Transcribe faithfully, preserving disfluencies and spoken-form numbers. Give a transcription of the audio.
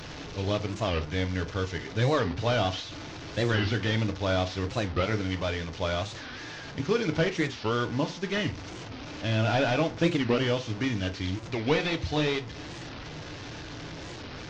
eleven five was damn near perfect. They were in the playoffs. They were lose their game in the playoffs. They were playing better than anybody in the playoffs, including the Patriots for most of the game. And I, I don't think anybody else was beating that team. The way they played